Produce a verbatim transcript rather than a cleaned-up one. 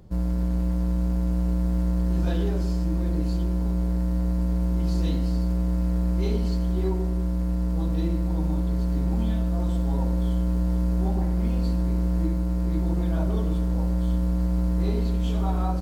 Isaías cinquenta e cinco e seis. Eis que eu botei como testemunha aos povos, como príncipe e governador dos povos. Eis que chamarás